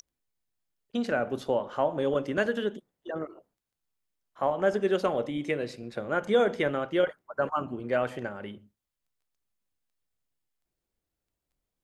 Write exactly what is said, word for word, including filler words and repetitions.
听起来不错，好，没有问题。那这就是第一天了。好，那这个就算我第一天的行程。那第二天呢？第二天我在曼谷应该要去哪里？